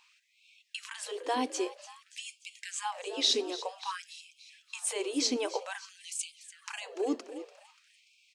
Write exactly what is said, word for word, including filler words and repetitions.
І в результаті він підказав рішення компанії. І це рішення обернулося прибутком.